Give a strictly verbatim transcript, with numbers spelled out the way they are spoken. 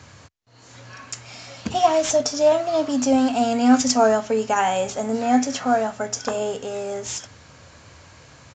Hey guys, so today I'm going to be doing a nail tutorial for you guys, and the nail tutorial for today is